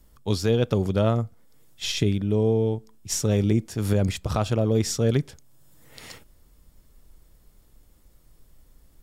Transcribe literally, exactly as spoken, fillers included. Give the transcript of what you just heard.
עוזרת העובדה שהיא לא ישראלית והמשפחה שלה לא ישראלית?